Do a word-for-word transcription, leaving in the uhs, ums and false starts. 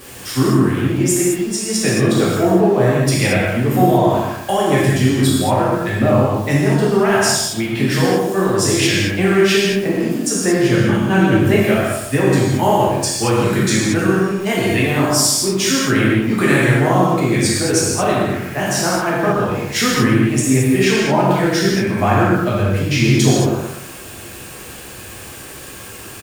Fruitery is the easiest and most affordable way to get a beautiful lawn. All you have to do is water and mow, and they'll do the rest. Weed control, fertilization, aeration, and even some things you might not even think of. They'll do all of it, while you could do literally anything else. With TruGreen, you could have your lawn looking as good as a putting green. That's not hyperbole. TruGreen is the official lawn care treatment provider of the P G A Tour.